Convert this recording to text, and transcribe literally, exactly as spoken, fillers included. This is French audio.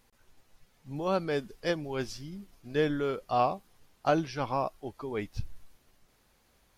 Mohamed Emwazi naît le à Al Jarrah au Koweït.